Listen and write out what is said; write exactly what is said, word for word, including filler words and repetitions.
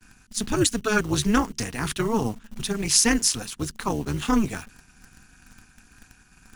Suppose the bird was not dead after all, but only senseless with cold and hunger.